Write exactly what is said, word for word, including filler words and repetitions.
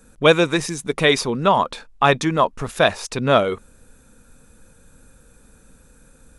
Whether this is the case or not, I do not profess to know.